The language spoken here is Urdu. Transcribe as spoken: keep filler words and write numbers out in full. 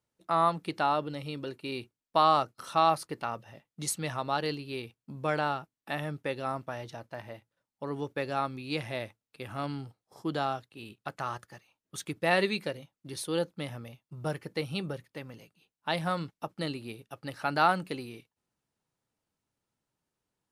عام کتاب نہیں بلکہ پاک خاص کتاب ہے، جس میں ہمارے لیے بڑا اہم پیغام پایا جاتا ہے، اور وہ پیغام یہ ہے کہ ہم خدا کی اطاعت کریں، اس کی پیروی کریں، جس صورت میں ہمیں برکتیں ہی برکتیں ملے گی۔ آئے ہم اپنے لیے، اپنے خاندان کے لیے